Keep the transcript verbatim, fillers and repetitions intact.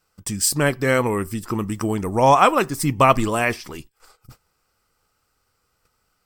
to SmackDown or if he's going to be going to Raw. I would like to see Bobby Lashley